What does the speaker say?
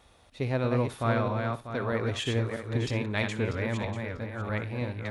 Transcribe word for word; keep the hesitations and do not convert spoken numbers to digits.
She had a little file off the right should have contained nitrate of ammo in her right hand.